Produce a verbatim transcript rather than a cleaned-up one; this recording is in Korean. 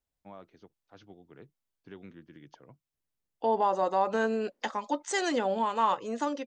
영화 계속 다시 보고 그래? 드래곤 길들이기처럼? 어, 맞아. 나는 약간 꽂히는 영화나 인상 깊,